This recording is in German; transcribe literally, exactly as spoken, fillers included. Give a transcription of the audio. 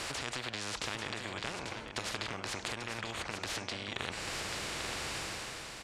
ganz herzlich für dieses kleine Interview bedanken, dass wir dich mal ein bisschen kennenlernen durften. Das sind die